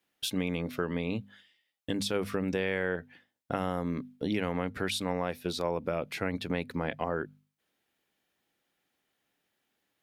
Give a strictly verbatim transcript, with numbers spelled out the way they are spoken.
meaning for me. And so from there, um, you know, my personal life is all about trying to make my art